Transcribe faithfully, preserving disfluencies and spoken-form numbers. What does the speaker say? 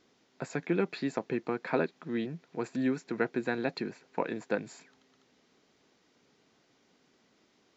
A circular piece of paper coloured green was used to represent lettuce for instance.